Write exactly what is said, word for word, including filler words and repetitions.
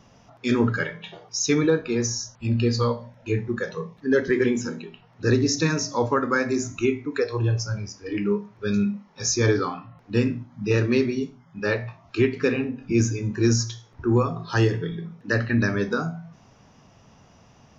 anode current. Similar case in case of gate to cathode in the triggering circuit. The resistance offered by this gate to cathode junction is very low when S C R is on. Then there may be that gate current is increased to a higher value that can damage the